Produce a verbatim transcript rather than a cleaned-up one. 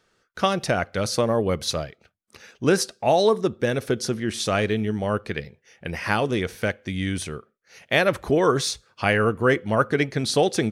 contact us on our website. List all of the benefits of your site and your marketing and how they affect the user. And of course, hire a great marketing consulting